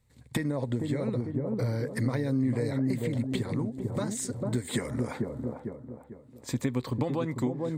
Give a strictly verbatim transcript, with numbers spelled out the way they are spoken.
Ténor de viol, euh, Marianne Muller et Philippe Pierlot passent de viol. C'était votre bonbonne co.